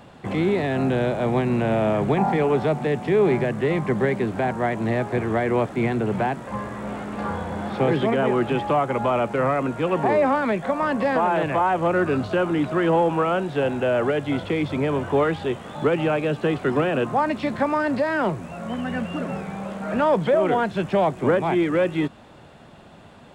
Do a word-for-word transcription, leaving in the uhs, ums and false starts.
And uh, when uh, Winfield was up there, too, he got Dave to break his bat right in half, hit it right off the end of the bat. So here's the guy we were just talking about up there, Harmon Killebrew. Hey, Harmon, come on down Five, a minute. five hundred seventy-three home runs, and uh, Reggie's chasing him, of course. Uh, Reggie, I guess, takes for granted. Why don't you come on down? Where am I going to put him? No, Bill Scooter. wants to talk to him. Reggie, Reggie.